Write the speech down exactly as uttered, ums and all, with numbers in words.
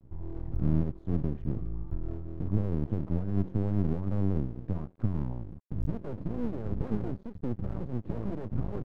Mitsubishi. Go to Grand Touring Waterloo dot com. Get a three-year, one hundred sixty thousand kilometer power